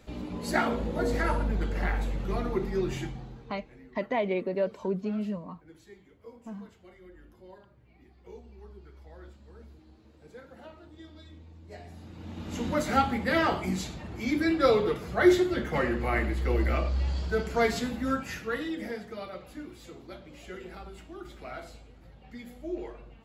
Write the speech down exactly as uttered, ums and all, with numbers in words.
Sally, what's happened in the past? You've gone to a dealership. 还还戴着一个叫头巾是吗？ So what's happening now is, even though the price of the car you're buying is going up, the price of your trade has gone up too. So let me show you how this works, class, before